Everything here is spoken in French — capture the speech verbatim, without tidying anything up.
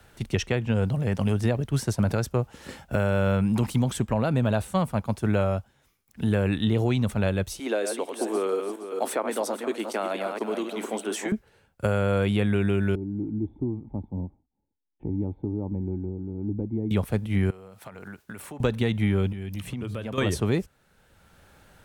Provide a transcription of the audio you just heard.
petite cache-cache dans les, dans les hautes herbes et tout, ça, ça m'intéresse pas. Euh, donc il manque ce plan-là, même à la fin, enfin quand la, la, l'héroïne, enfin la, la psy, là, elle se retrouve euh, enfermée dans un truc et qu'il y a un, y a un Komodo qui lui fonce dessus. Il euh, y a le le le, le, le sauveur, enfin son, j'allais dire le sauveur, mais le le le, le bad guy en fait du, enfin euh, le, le, le faux bad guy du du, du film, le bad boy. Pour la sauver.